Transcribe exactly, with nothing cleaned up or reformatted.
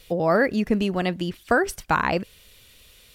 Or you can be one of the first five